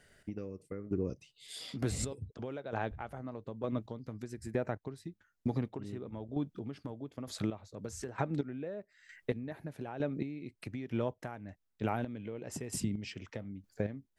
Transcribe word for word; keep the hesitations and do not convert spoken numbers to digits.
في دوت فاهم دلوقتي. بالظبط. بقول لك على حاجه، عارف احنا لو طبقنا الكوانتم فيزيكس ديت على الكرسي، ممكن الكرسي يبقى مم. موجود ومش موجود في نفس اللحظه. بس الحمد لله ان احنا في العالم ايه الكبير اللي هو بتاعنا، العالم اللي هو الاساسي مش الكمي، فاهم؟